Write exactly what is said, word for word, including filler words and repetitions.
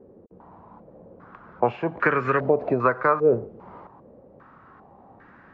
Ошибка разработки заказа.